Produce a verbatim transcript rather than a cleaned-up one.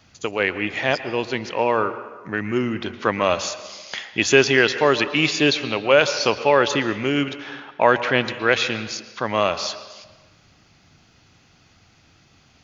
It's the way we have, those things are removed from us. He says here, as far as the east is from the west, so far as he removed our transgressions from us.